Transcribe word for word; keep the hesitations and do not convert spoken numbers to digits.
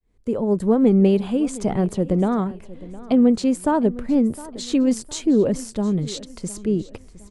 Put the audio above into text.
The old woman made haste to answer the knock, and when she saw the prince, she was too astonished to speak.